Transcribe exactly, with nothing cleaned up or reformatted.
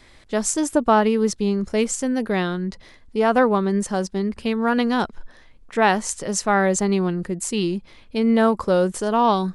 Just as the body was being placed in the ground, the other woman's husband came running up, dressed, as far as anyone could see, in no clothes at all.